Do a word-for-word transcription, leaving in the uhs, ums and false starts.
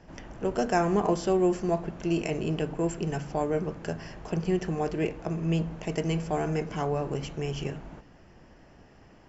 local governments also rose more quickly and in the growth in foreign workers continued to moderate amid tightening foreign manpower with measures